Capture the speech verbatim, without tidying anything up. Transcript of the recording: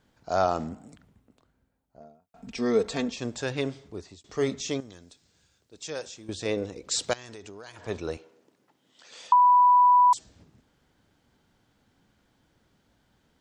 um, uh, drew attention to him with his preaching, and the church he was in expanded rapidly.